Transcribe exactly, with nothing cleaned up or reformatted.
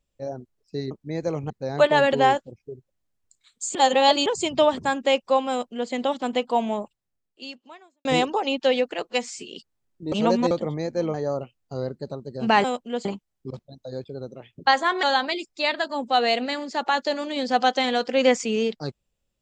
Quedan, sí, mídete los, te dan Pues la con tu verdad, perfil. sí, la droga lo siento bastante cómodo, lo siento bastante cómodo. Y bueno, me ven bonito, yo creo que sí. Y no Mídete otros, mídete los ahí ahora, a ver qué tal te quedan. Vale, lo sé. Los treinta y ocho que te traje. Pásame o dame la izquierda como para verme un zapato en uno y un zapato en el otro y decidir. Ay,